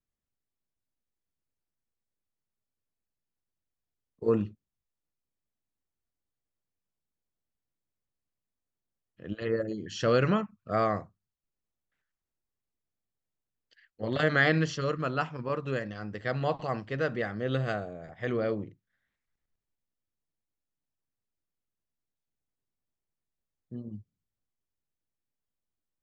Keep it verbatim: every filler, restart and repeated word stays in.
قُل لي. اللي هي إيه، الشاورما؟ آه. والله مع إن الشاورما اللحمة برضو يعني عند كام مطعم كده بيعملها حلوة أوي. مم.